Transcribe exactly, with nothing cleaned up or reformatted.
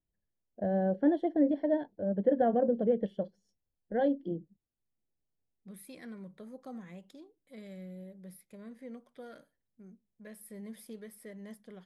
آه، فانا شايفه ان دي حاجه آه، بترجع برضه لطبيعه الشخص. رايك ايه؟ بصي انا متفقة معاكي، آه بس كمان في نقطة، بس نفسي بس الناس